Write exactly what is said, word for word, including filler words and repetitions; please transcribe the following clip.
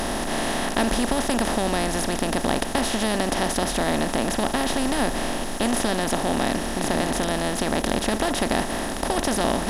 And people think of hormones as we think of like estrogen and testosterone and things. Well, actually no. Insulin is a hormone. So insulin is your regulator of blood sugar. Cortisol